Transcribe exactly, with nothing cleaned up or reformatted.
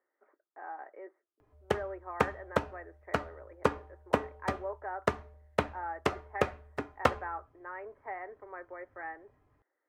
uh, is really hard, and that's why this trailer really hit me this morning. I woke up uh, to text at about nine ten from my boyfriend